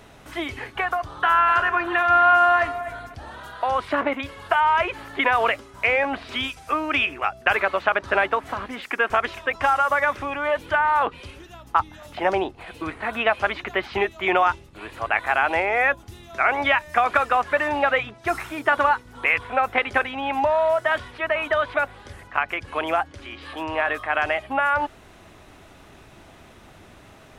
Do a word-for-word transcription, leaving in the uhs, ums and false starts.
けど誰もいない。おしゃべり大好きな俺 エムシー ウリーは誰かと喋ってないと寂しくて寂しくて体が震えちゃう。あ、ちなみにウサギが寂しくて死ぬっていうのは嘘だからね。なんや、ここゴスペル運河でいっきょく聴いた後は別のテリトリーにもうダッシュで移動します。かけっこには自信あるからね。なん